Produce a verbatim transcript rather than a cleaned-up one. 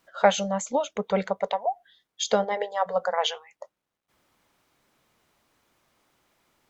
Хожу на службу только потому, что она меня облагораживает.